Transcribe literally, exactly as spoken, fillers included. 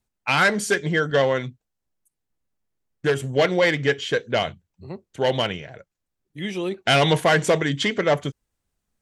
I'm sitting here going, there's one way to get shit done. Mm-hmm. Throw money at it. Usually. And I'm going to find somebody cheap enough to